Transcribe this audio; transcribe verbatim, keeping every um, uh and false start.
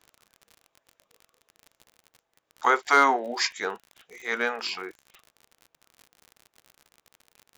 птушкин геленджик